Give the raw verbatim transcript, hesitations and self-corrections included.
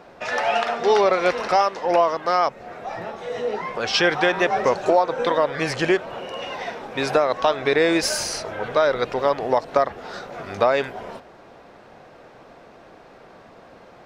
Бұл ырғытқан ұлағына шерденеп қуанып тұрған мезгілі. Біздағы таң береміз. Мұнда ырғытылған ұлақтар дайым